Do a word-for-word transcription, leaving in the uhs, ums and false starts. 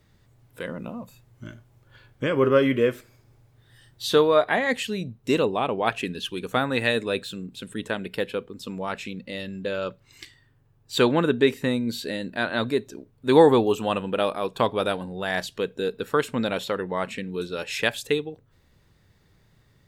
Fair enough. Yeah. Yeah. What about you, Dave? So uh, I actually did a lot of watching this week. I finally had like some, some free time to catch up on some watching, and uh, so one of the big things, and I'll get to, the Orville was one of them, but I'll, I'll talk about that one last. But the, the first one that I started watching was uh, Chef's Table.